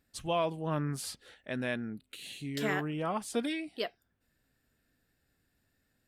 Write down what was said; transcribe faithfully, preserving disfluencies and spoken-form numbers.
Wild Ones, and then Curiosity? Cat. Yep.